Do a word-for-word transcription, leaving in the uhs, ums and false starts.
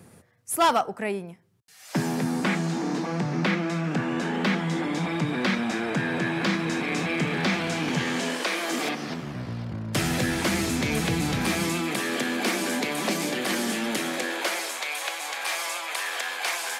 Слава Україні!